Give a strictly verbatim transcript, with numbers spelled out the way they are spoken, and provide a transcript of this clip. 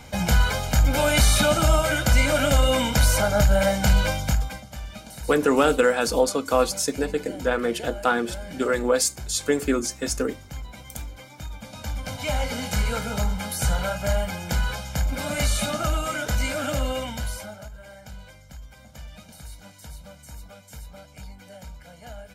Winter weather has also caused significant damage at times during West Springfield's history.